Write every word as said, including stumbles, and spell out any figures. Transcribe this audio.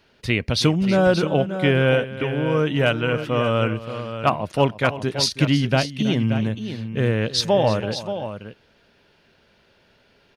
tre personer och då gäller det för ja, folk att skriva in eh, svar